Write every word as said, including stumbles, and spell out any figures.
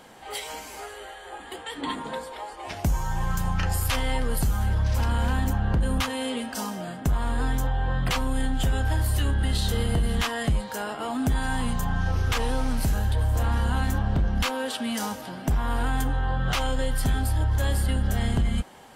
Say what's on your mind. Been waiting on my mind. Go and drop that stupid shit I ain't got all night. Real ones hard to find. Push me off the line. All the times I bless you, babe.